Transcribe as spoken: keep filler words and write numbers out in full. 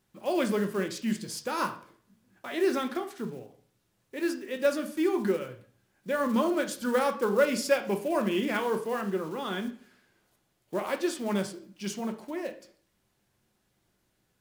I'm always looking for an excuse to stop. It is uncomfortable. It is. It doesn't feel good. There are moments throughout the race set before me, however far I'm going to run, where I just want to just want to quit.